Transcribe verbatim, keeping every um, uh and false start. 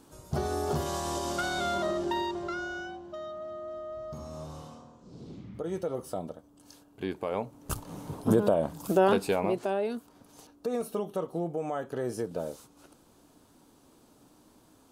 Привіт, Олександре. Привіт, Павел. Вітаю. Да, Тетяна. Вітаю. Ти інструктор клубу My Crazy Dive.